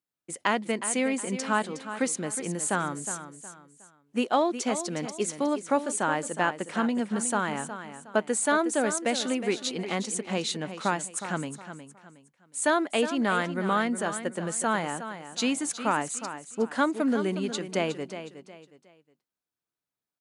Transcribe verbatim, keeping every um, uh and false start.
Advent series entitled Christmas in the Psalms. The Old Testament is full of prophecies about the coming of Messiah, but the Psalms are especially rich in anticipation of Christ's coming. Psalm eighty-nine reminds us that the Messiah, Jesus Christ, will come from the lineage of David.